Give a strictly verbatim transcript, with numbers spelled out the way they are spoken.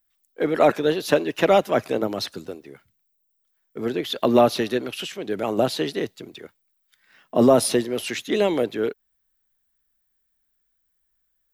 Öbür arkadaşı sen diyor kerahat vaktinde namaz kıldın diyor. Öbürü diyor ki Allah'a secde etmek suç mu diyor. Ben Allah'a secde ettim diyor. Allah'a secde etmek suç değil ama diyor